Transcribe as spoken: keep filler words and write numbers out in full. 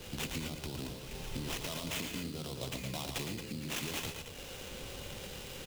natury. Jest talentem ingerować bardziej niż jeszcze